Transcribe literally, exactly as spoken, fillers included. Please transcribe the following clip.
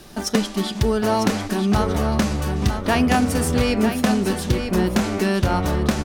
Hast richtig Urlaub gemacht, dein ganzes Leben von Betrieb mitgedacht.